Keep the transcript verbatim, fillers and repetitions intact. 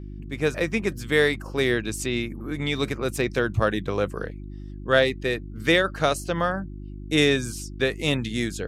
Because I think it's very clear to see when you look at, let's say, third-party delivery, right, that their customer is the end user.